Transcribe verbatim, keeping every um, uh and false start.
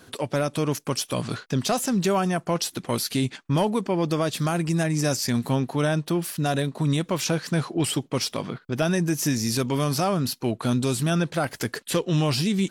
operatorów pocztowych. Tymczasem działania Poczty Polskiej mogły powodować marginalizację konkurentów na rynku niepowszechnych usług pocztowych. W danej decyzji zobowiązałem spółkę do zmiany praktyk, co umożliwi